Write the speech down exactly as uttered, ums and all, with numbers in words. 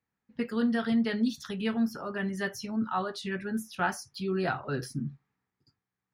Mitbegründerin der Nichtregierungsorganisation Our Children's Trust, Julia Olson.